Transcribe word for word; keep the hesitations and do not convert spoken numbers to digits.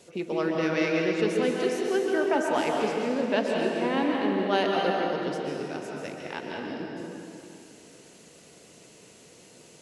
people are doing, and it's just like, just live your best life. Just do the best you can, and let other people just do the best that they can. And